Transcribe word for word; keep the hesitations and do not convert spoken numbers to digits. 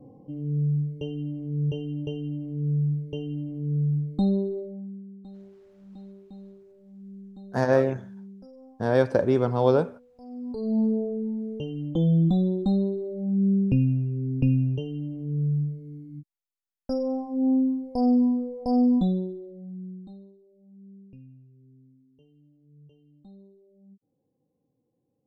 ايوه، ايوه تقريبا هو ده.